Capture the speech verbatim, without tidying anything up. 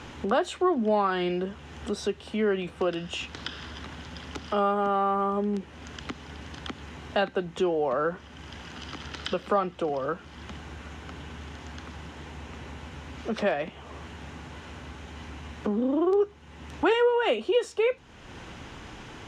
Let's rewind the security footage. Um, at the door. The front door. Okay. Wait, wait, wait. He escaped